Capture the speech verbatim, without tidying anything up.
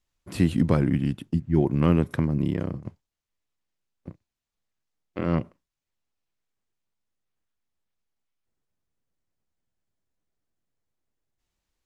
Natürlich überall Idi- Idioten, ne? Das kann man nie. Ja. Ja.